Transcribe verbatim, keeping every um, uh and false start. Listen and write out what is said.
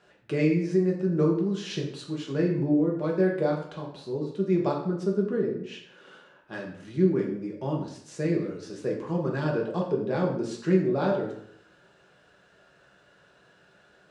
gazing at the noble ships which lay moored by their gaff topsails to the abutments of the bridge, and viewing the honest sailors as they promenaded up and down the string ladder.